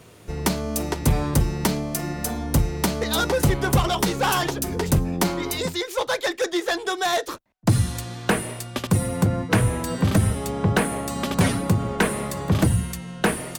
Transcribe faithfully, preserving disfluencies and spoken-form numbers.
Impossible de voir leur visage. Ils sont à quelques dizaines de mètres.